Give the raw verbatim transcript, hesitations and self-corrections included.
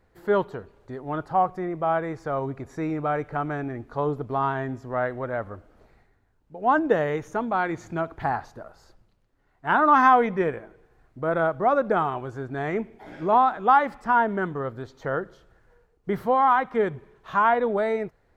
Filtered. Didn't want to talk to anybody so we could see anybody come in and close the blinds, right, whatever. But one day, somebody snuck past us. And I don't know how he did it, but uh, Brother Don was his name, Lo- lifetime member of this church. Before I could hide away,